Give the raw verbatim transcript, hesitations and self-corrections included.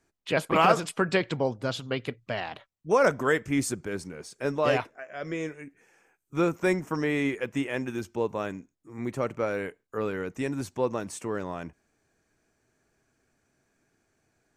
Just because it's predictable doesn't make it bad. What a great piece of business. And like, yeah. I mean, the thing for me at the end of this Bloodline, when we talked about it earlier, at the end of this Bloodline storyline,